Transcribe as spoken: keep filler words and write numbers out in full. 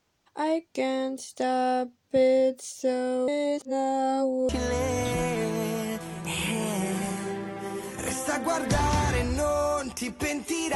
I can't stop it, so it's now. Resta a guardare, non ti pentirai.